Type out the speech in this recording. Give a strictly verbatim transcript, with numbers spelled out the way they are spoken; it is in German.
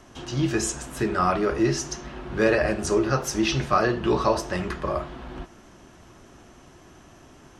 Tiefes Szenario ist, wäre ein solcher Zwischenfall durchaus denkbar.